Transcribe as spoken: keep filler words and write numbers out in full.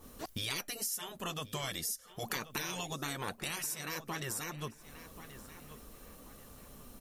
E atenção, produtores, o catálogo da Emater será atualizado